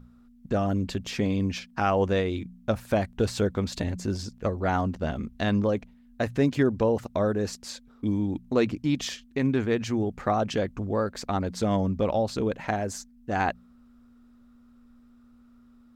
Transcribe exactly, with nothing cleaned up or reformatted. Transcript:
done to change how they affect the circumstances around them. And like, I think you're both artists who, like, each individual project works on its own, but also it has that